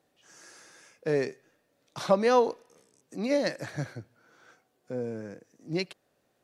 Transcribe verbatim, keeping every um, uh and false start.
A miał nie, nie